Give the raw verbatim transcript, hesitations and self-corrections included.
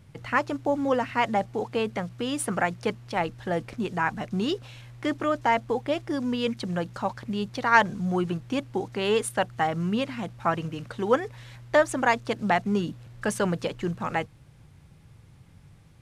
ថាចំពោះមូលហេតុដែលពួកគេទាំងពីរសម្រេចចិត្តចែកផ្លូវគ្នាដើរបែបនេះគឺព្រោះតែពួកគេគឺមានចំណុចខុសគ្នាច្រើនមួយវិញទៀតពួកគេសុទ្ធតែមានហេតុផលរៀងៗខ្លួនទើបសម្រេចចិត្តបែបនេះក៏សូមបញ្ជាក់ជូនផងដែរ